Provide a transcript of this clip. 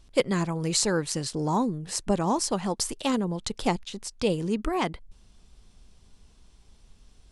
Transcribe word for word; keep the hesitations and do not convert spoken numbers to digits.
It not only serves as lungs, but also helps the animal to catch its daily bread.